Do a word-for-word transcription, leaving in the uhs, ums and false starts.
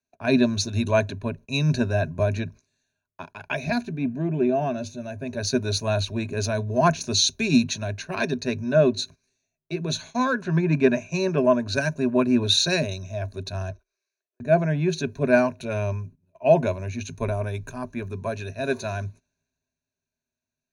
items that he'd like to put into that budget. I have to be brutally honest, and I think I said this last week, as I watched the speech and I tried to take notes, it was hard for me to get a handle on exactly what he was saying half the time. The governor used to put out, um, all governors used to put out a copy of the budget ahead of time.